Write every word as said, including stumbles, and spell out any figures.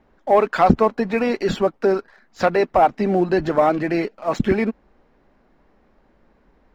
ਔਰ ਖਾਸ ਤੌਰ ਤੇ ਜਿਹੜੇ ਇਸ ਵਕਤ ਸਾਡੇ ਭਾਰਤੀ ਮੂਲ ਦੇ ਜਵਾਨ ਜਿਹੜੇ ਆਸਟ੍ਰੇਲੀਅਨ